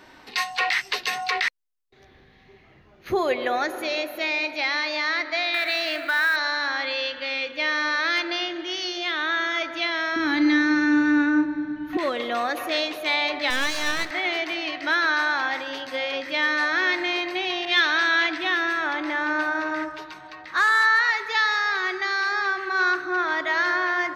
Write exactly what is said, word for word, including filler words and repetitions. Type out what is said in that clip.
फूलों से सजाया दरबार गजानंदी आ जाना, फूलों से सजाया दरबार गजानन आ जाना, आ जाना महाराज